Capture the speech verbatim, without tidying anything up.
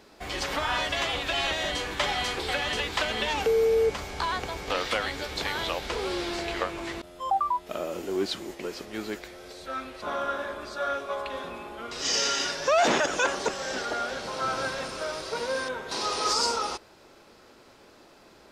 It's Friday then, Saturday, Sunday. The very good teams off. Thank you very much. Uh, Lewis will play some music. Sometimes I look in